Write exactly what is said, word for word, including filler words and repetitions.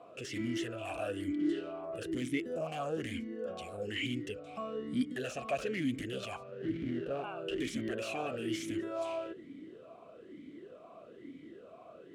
que se anuncia en la radio. Después de una hora, llega una gente y al acercarse a mi ventanilla, desapareció de mi vista.